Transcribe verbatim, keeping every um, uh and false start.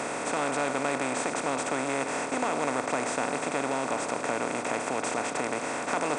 times over maybe six months to a year, you might want to replace that. And if you go to argos dot co dot uk forward slash TV, have a look